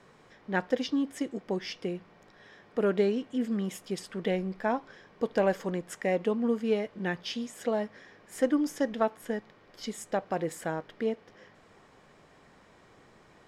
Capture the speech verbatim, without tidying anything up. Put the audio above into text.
Na tržnici u pošty. Prodej i v místě Studénka po telefonické domluvě na čísle sedm set dvacet tři sta padesát pět